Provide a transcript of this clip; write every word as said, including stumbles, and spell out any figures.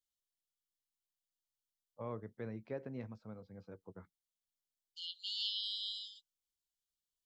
Oh, qué pena. ¿Y qué edad tenías más o menos en esa época?